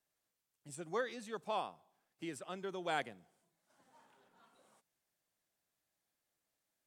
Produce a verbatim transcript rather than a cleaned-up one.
He said, "Where is your pa?" "He is under the wagon."